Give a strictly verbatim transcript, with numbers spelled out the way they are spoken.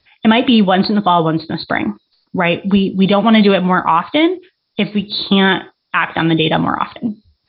It might be once in the fall, once in the spring, right? We we don't want to do it more often if we can't act on the data more often.